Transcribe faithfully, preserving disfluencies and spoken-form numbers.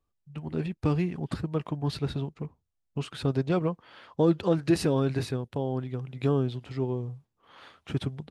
De mon avis, Paris ont très mal commencé la saison, tu vois. Je pense que c'est indéniable, hein. En, en L D C, en L D C, hein, pas en Ligue un. Ligue un, ils ont toujours euh, tué tout le monde.